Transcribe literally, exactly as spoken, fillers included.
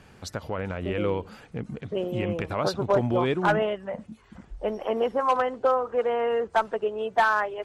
hasta jugar en Aielo sí, sí, y empezabas con Boderum. A ver, en, en ese momento que eres tan pequeñita y